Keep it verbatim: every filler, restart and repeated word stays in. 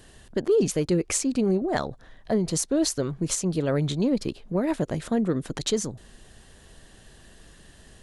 But these they do exceedingly well, and intersperse them with singular ingenuity wherever they find room for the chisel.